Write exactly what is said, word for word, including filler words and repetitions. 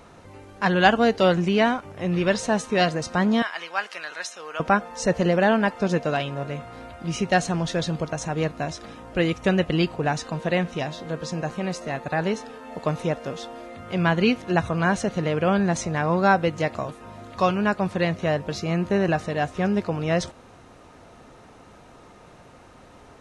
A lo largo de todo el día, en diversas ciudades de España, al igual que en el resto de Europa, se celebraron actos de toda índole. Visitas a museos en puertas abiertas, proyección de películas, conferencias, representaciones teatrales o conciertos. En Madrid, la jornada se celebró en la sinagoga Bet Yaakov, con una conferencia del presidente de la Federación de Comunidades